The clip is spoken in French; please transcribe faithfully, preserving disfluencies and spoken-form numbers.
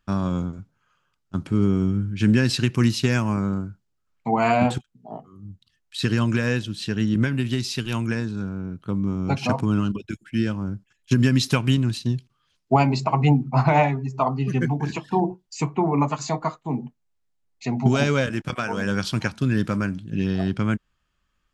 euh, un peu. euh, J'aime bien les séries policières, euh, Ouais, plutôt euh, séries anglaises ou séries, même les vieilles séries anglaises euh, comme euh, Chapeau d'accord. melon et boîte de cuir. euh. J'aime bien Mister Bean aussi. Ouais, Mister Bean, ouais, Mister Bean, j'aime beaucoup, surtout, surtout la version cartoon. J'aime Ouais, beaucoup. ouais, elle est pas mal. Ouais, la version cartoon, elle est pas mal. Elle est, elle est pas mal.